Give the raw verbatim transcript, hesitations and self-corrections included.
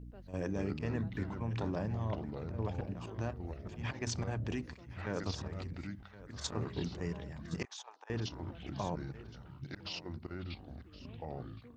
آآ الأمريكان بيكونوا مطلّعينها كده وإحنا بناخدها في حاجة اسمها break the cycle اكسر الدايرة، يعني إيه اكسر دايرة؟ آه.